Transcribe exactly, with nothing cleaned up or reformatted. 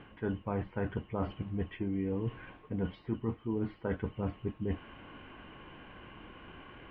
constructed by cytoplasmic material and of superfluous cytoplasmic material.